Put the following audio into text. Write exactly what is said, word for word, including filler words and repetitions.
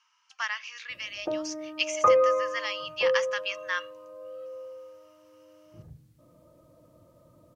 parajes ribereños existentes desde la India hasta Vietnam.